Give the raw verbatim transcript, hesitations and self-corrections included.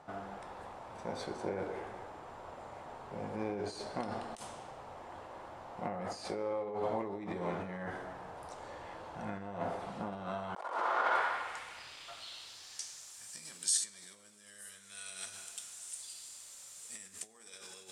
That's what that, that is. Huh. Alright, so what are we doing here? I don't know. Uh, I think I'm just going to go in there and, uh, and bore that a little